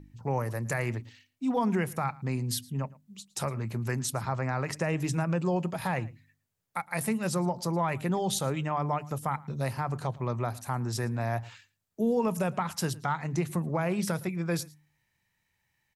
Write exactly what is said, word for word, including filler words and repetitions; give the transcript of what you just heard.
Chloe, then David. You wonder if that means you're not totally convinced about having Alex Davies in that middle order, but hey, I think there's a lot to like. And also, you know, I like the fact that they have a couple of left-handers in there. All of their batters bat in different ways. I think that there's